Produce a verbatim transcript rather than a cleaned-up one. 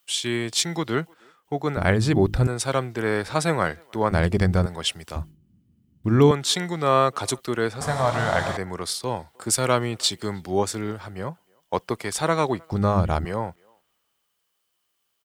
없이 친구들 혹은 알지 못하는 사람들의 사생활 또한 알게 된다는 것입니다. 물론 친구나 가족들의 사생활을 알게 됨으로써 그 사람이 지금 무엇을 하며 어떻게 살아가고 있구나 라며